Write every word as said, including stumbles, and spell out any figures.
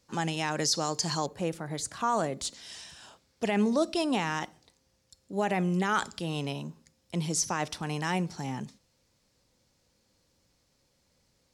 money out as well to help pay for his college. But I'm looking at what I'm not gaining in his five twenty-nine plan.